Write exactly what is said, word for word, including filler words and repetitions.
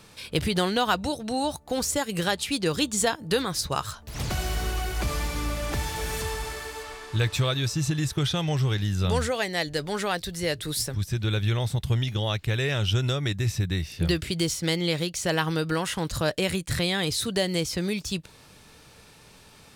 Et puis dans le Nord, à Bourbourg, concert gratuit de Rizza demain soir. L'actu Radio six, Élise Cochin. Bonjour Élise. Bonjour Reynald, bonjour à toutes et à tous. Poussé de la violence entre migrants à Calais, un jeune homme est décédé. Depuis des semaines, les rixes à l'arme blanche entre Érythréens et Soudanais se multiplient.